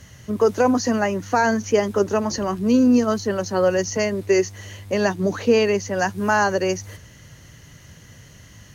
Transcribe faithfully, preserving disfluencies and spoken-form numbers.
Encontramos en la infancia, encontramos en los niños, en los adolescentes, en las mujeres, en las madres.